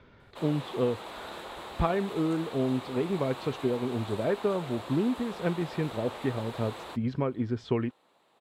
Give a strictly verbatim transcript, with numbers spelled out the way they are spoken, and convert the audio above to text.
und äh, Palmöl und Regenwaldzerstörung und so weiter, wo Greenpeace ein bisschen draufgehaut hat. Diesmal ist es solid.